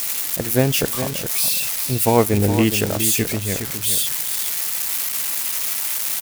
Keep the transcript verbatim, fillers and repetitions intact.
Adventure comics involving the Legion of Superheroes.